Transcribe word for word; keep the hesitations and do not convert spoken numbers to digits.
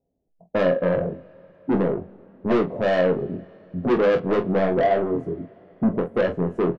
uh, uh, you know, work hard and get up, work long hours and be professional. So